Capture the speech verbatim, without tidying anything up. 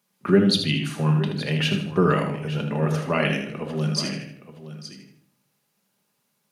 Grimsby formed an ancient borough in the North Riding of Lindsey.